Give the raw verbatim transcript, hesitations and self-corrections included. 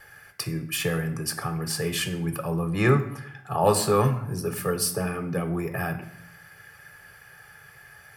to sharing this conversation with all of you. Also, it's the first time that we add